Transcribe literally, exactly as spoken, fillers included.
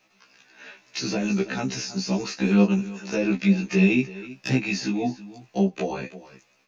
Zu seinen bekanntesten Songs gehören "That'll Be the Day", "Peggy Sue", "Oh Boy".